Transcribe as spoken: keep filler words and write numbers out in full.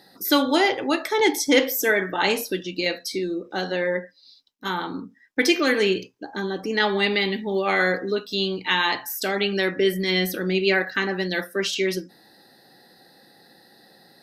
So what, what kind of tips or advice would you give to other, um, particularly Latina women who are looking at starting their business or maybe are kind of in their first years of